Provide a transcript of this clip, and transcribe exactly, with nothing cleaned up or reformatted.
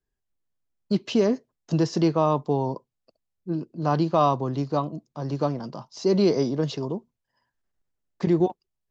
이피엘, 분데스리가 뭐 르- 라리가 뭐 리강 아 리강이란다. 세리에 A 이런 식으로. 그리고